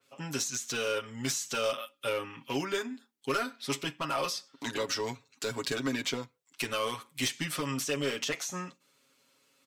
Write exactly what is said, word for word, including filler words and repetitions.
Das ist der Mister Ähm, Olin, oder? So spricht man aus? Ich glaube schon. Der Hotelmanager. Genau. Gespielt von Samuel Jackson.